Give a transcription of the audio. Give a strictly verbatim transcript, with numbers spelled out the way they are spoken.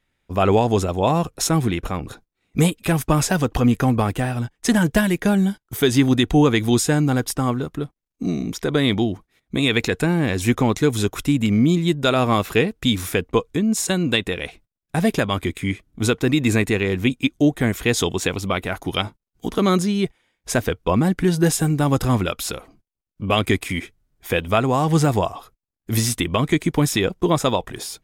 Valoir vos avoirs sans vous les prendre. Mais quand vous pensez à votre premier compte bancaire, tu sais, dans le temps à l'école, là, vous faisiez vos dépôts avec vos scènes dans la petite enveloppe. Là. Hum, c'était bien beau. Mais avec le temps, ce vieux compte-là vous a coûté des milliers de dollars en frais, puis vous ne faites pas une scène d'intérêt. Avec la Banque Q, vous obtenez des intérêts élevés et aucun frais sur vos services bancaires courants. Autrement dit, ça fait pas mal plus de scènes dans votre enveloppe, ça. Banque Q. Faites valoir vos avoirs. Visitez banque q point c a pour en savoir plus.